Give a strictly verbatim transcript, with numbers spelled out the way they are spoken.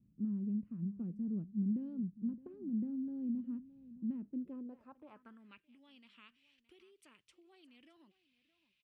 มายังฐานปล่อยจรวดเหมือนเดิมมาตั้งเหมือนเดิมเลยนะคะแบบเป็นการบังคับโดยอัตโนมัติด้วยนะคะเพื่อที่จะช่วยในเรื่องของ